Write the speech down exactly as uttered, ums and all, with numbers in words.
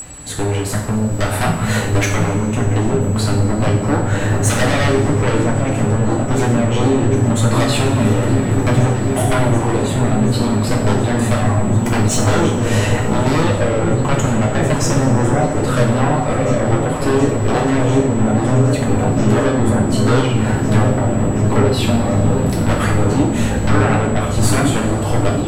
parce que j'ai simplement pas faim, et je peux vraiment que payer, donc ça ne vaut pas le coup. Ça va pas le coup pour les enfants qui ont beaucoup d'énergie et de concentration, et il ne faut pas toujours prendre une relation à la médecine, donc ça peut bien faire un petit âge. Mais euh, quand on n'en a pas forcément besoin, on peut très bien euh, reporter l'énergie qu'on a besoin, parce qu'on aurait besoin de petit âge dans une collation euh, d'après-midi, en la répartissant sur notre repas.